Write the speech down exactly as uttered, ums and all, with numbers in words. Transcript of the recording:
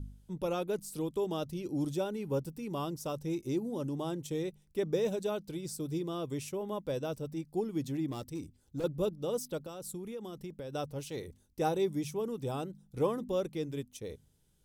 પરંપરાગત સ્રોતોમાંથી ઊર્જાની વધતી માંગ સાથે એવું અનુમાન છે કે બે હજાર ત્રીસ સુધીમાં વિશ્વમાં પેદા થતી કુલ વીજળીમાંથી લગભગ દસ ટકા સૂર્યમાંથી પેદા થશે ત્યારે વિશ્વનું ધ્યાન રણ પર કેન્દ્રિત છે.